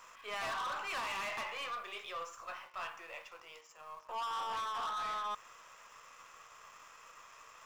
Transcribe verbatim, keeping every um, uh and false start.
Yeah, honestly, like, I, I didn't even believe it was gonna happen until the actual day itself. Wow.